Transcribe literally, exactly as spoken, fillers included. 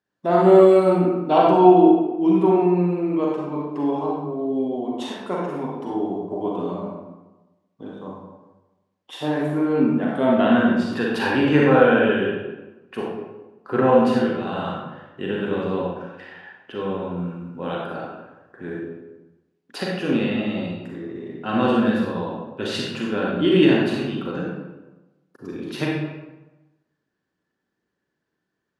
나는 나도 운동 같은 것도 하고 책 같은 것도 보거든. 그래서 책은 약간 나는 진짜 자기 계발 쪽 그런 책을 봐. 예를 들어서 좀 뭐랄까 그 책 중에 그 아마존에서 몇십 주간 일 위 한 책이 있거든. 그 책